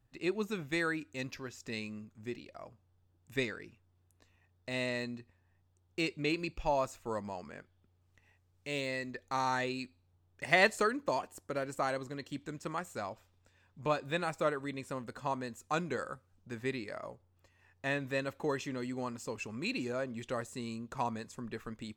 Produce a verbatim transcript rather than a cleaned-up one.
It was a very interesting video. Very. And it made me pause for a moment. And I had certain thoughts, but I decided I was going to keep them to myself. But then I started reading some of the comments under the video. And then, of course, you know, you go on to social media and you start seeing comments from different people.